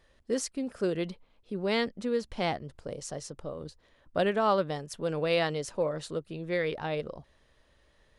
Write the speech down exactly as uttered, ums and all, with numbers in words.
This concluded, he went to his patent place, I suppose, but at all events went away on his horse looking very idle.